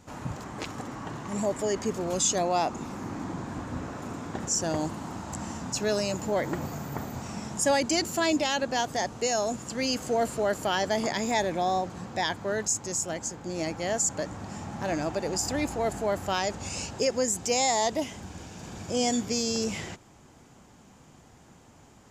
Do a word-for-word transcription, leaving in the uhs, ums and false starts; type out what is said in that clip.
and hopefully people will show up. So it's really important. So I did find out about that bill, three four four five. I, I had it all backwards, dyslexic me, I guess, but I don't know. But it was three four four five. It was dead in the